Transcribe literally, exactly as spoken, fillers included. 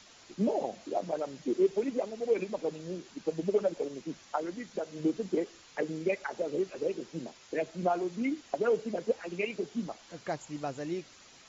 Non, là, madame, et police, il y a un moment où il y a un moment où il y a un moment où alors dit, la bibliothèque, elle y a à travers le climat. La climat, elle dit, avec le climat, elle y a le climat. Kasi Bazali,